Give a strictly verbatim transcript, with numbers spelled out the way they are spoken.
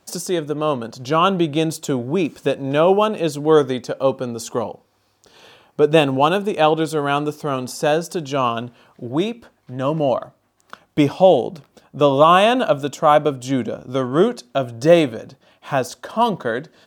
ecstasy of the moment, John begins to weep that no one is worthy to open the scroll. But then one of the elders around the throne says to John, "Weep no more. Behold, the Lion of the tribe of Judah, the Root of David, has conquered